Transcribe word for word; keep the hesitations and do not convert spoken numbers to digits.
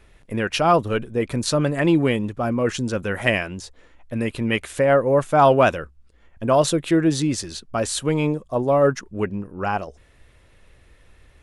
In their childhood, they can summon any wind by motions of their hands, and they can make fair or foul weather, and also cure diseases by swinging a large wooden rattle.